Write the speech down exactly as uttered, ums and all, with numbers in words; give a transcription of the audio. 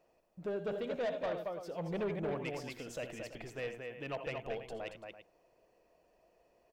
The the thing about both, so I'm going to ignore Nix's for the sake of this because they're they're, they're not being bought to make.